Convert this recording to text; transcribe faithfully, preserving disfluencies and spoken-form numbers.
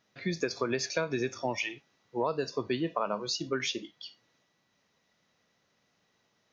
l'accuse d'être l'esclave des étrangers, voire d'être payé par la Russie bolchévique.